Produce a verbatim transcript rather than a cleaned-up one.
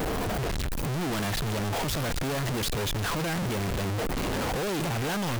Muy buenas, me llamo José García y esto es Mejora y Emprende. Hoy hablamos